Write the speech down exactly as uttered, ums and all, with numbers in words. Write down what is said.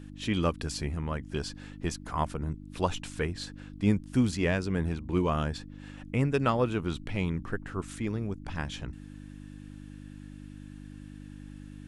She loved to see him like this, his confident, flushed face, the enthusiasm in his blue eyes, and the knowledge of his pain pricked her feeling with passion.